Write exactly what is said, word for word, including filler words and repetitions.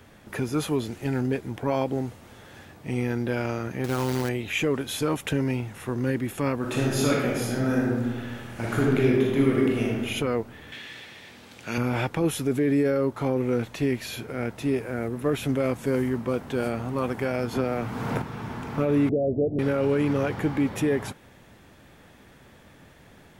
because this was an intermittent problem, and uh, it only showed itself to me for maybe five or ten seconds, and then I couldn't get it to do it again. So uh, I posted the video, called it a T X uh, T, uh, reversing valve failure, but uh, a lot of guys, uh, a lot of you guys let me know, well, you know, it could be T X